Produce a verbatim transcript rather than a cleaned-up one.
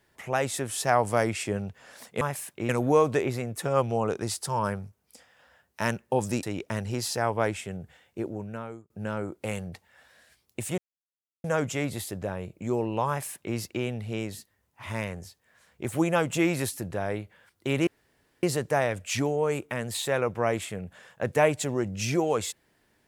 place of salvation in life, in a world that is in turmoil at this time, and of the and his salvation, it will know no end. If you know Jesus today, your life is in his hands. If we know Jesus today, it is a day of joy and celebration, a day to rejoice